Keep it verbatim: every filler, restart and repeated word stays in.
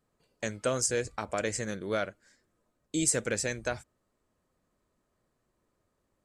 Entonces aparece en el lugar y se presenta